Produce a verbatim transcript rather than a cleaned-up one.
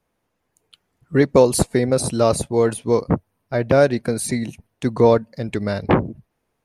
Ripoll's famous last words were, "I die reconciled to God and to man".